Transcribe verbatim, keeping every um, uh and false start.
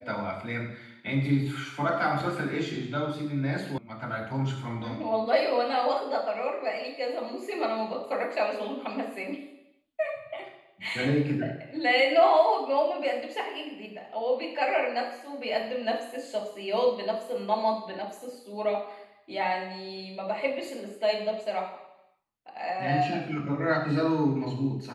او افلام. انت اتفرجتي على مسلسل ايش ايش ده وسيد الناس وما تابعتهمش في رمضان؟ والله هو انا واخده قرار بقالي كذا موسم انا ما بتفرجش على شغل محمد سامي. ده ليه كده؟ لانه هو هو ما بيقدمش حاجه جديده، هو بيكرر نفسه، بيقدم نفس الشخصيات بنفس النمط بنفس الصوره. يعني ما بحبش الستايل ده بصراحه. يعني انت شايف آه، ان قرار اعتزاله مظبوط صح؟